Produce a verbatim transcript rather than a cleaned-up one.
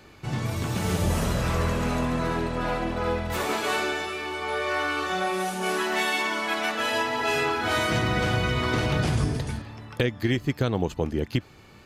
Εγκρίθηκαν ομοσπονδιακοί